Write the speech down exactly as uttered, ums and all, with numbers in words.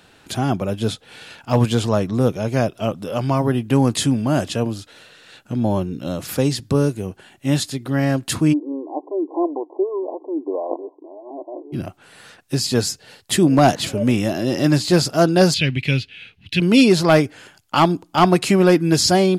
time. But I just, I was just like, look, I got, uh, I'm already doing too much. I was, I'm on uh, Facebook or Instagram, tweeting. I can't humble too. I can't do all this, man. You know, it's just too much for me, and it's just unnecessary because to me, it's like I'm I'm accumulating the same